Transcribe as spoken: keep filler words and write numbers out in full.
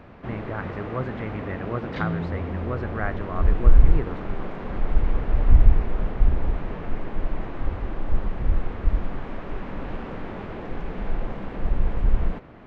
Hey guys, it wasn't Jamie Benn, it wasn't Tyler Sagan, it wasn't Radulov, it wasn't any of those people.